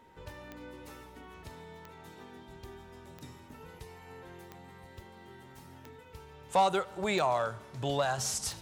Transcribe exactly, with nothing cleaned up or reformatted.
Father, we are blessed